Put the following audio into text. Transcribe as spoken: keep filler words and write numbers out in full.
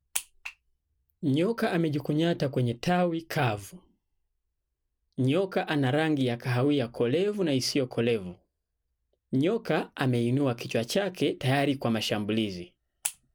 Nyoka amejikunyata kwenye tawi kavu. Nyoka ana rangi ya kahawia kolevu na isiyo kolevu. Nyoka ameinua kichwa chake tayari kwa mashambulizi.